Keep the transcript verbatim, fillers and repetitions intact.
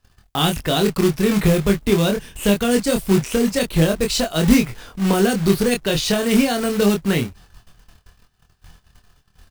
आजकाल कृत्रिम खेळपट्टीवर सकाळच्या फुटसलच्या खेळापेक्षा अधिक मला दुसऱ्या कशानेही आनंद होत नाही.